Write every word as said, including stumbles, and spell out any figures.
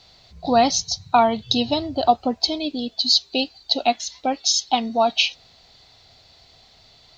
Guests are given the opportunity to speak to experts and watch.